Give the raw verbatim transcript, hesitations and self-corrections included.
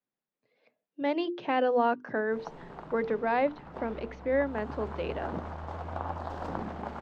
Many catalog curves were derived from experimental data.